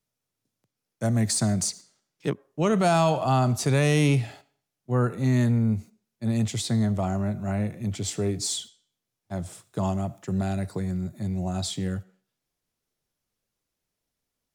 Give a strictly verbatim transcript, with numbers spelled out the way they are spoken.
That makes sense. Yep. What about um, today? We're in an interesting environment, right? Interest rates have gone up dramatically in, in the last year.